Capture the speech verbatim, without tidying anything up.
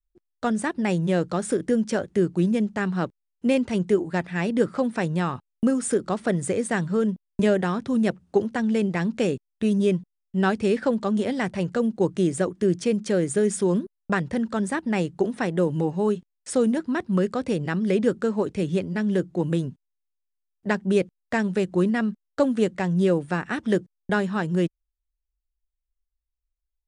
Con giáp này nhờ có sự tương trợ từ quý nhân tam hợp, nên thành tựu gặt hái được không phải nhỏ, mưu sự có phần dễ dàng hơn, nhờ đó thu nhập cũng tăng lên đáng kể. Tuy nhiên, nói thế không có nghĩa là thành công của Kỷ Dậu từ trên trời rơi xuống, bản thân con giáp này cũng phải đổ mồ hôi, sôi nước mắt mới có thể nắm lấy được cơ hội thể hiện năng lực của mình. Đặc biệt, càng về cuối năm, công việc càng nhiều và áp lực, đòi hỏi người